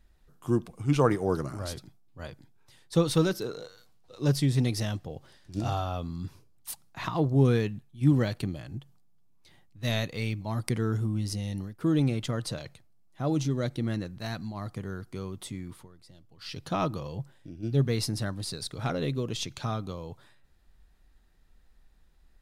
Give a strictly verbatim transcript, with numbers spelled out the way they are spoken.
group who's already organized. Right, right. So so let's uh, let's use an example. Mm-hmm. Um, how would you recommend that a marketer who is in recruiting H R tech, how would you recommend that that marketer go to, for example, Chicago? Mm-hmm. They're based in San Francisco. How do they go to Chicago